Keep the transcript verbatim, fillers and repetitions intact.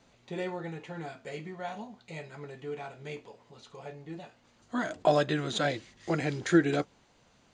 Today we're going to turn a baby rattle, and I'm going to do it out of maple. Let's go ahead and do that. Alright, all I did was I went ahead and trued it up